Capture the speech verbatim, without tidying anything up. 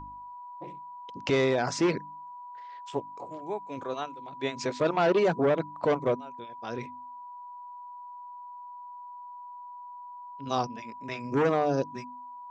que así fu- jugó con Ronaldo más bien. Se fue al Madrid a jugar con Ronaldo en el Madrid. No, ni- ninguno de,